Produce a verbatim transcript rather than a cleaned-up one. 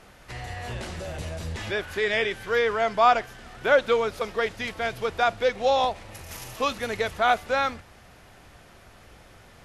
fifteen eighty-three, Rambotic. They're doing some great defense with that big wall. Who's going to get past them?